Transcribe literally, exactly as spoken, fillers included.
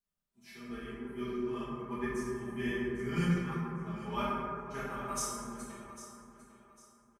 Puxando aí o pelo do plano para poder desenvolver grande maior de adaptação.